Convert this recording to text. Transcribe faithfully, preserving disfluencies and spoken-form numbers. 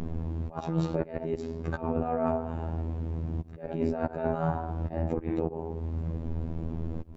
mashed spaghetti carbonara, yakizakana, and burrito.